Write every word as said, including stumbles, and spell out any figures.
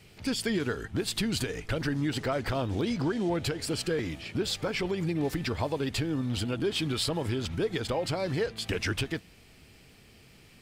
This theater. This Tuesday, country music icon Lee Greenwood takes the stage. This special evening will feature holiday tunes in addition to some of his biggest all-time hits. Get your ticket